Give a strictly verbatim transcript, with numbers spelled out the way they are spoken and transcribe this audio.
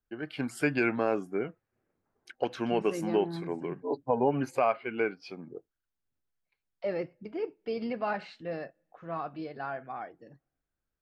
Ve kimse girmezdi. Oturma Kimse odasında gelmezdi. oturulurdu. O salon misafirler içindi. Evet, bir de belli başlı kurabiyeler vardı.